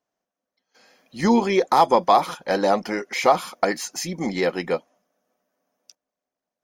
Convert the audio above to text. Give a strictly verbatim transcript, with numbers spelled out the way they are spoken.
Juri Awerbach erlernte Schach als Siebenjähriger.